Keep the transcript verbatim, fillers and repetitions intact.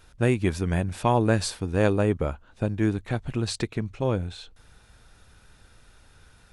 They give the men far less for their labour than do the capitalistic employers.